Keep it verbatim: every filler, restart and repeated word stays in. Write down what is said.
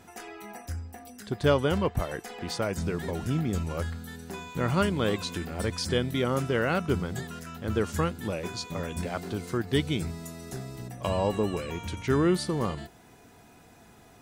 To tell them apart, besides their bohemian look, their hind legs do not extend beyond their abdomen, and their front legs are adapted for digging, all the way to Jerusalem.